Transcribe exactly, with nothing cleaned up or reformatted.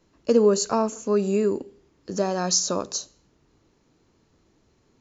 It was all for you that I thought.